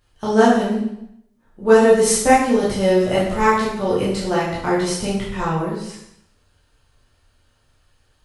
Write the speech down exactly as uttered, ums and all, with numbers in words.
eleven. Whether the speculative and practical intellect are distinct powers.